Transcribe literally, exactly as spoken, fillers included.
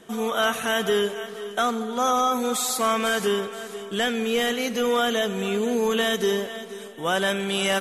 أحد الله الصمد لم يلد ولم يولد ولم يكن